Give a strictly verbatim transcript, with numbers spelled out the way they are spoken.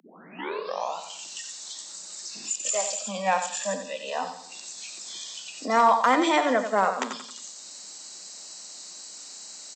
Forgot to clean it off before the video. Now, I'm having a problem.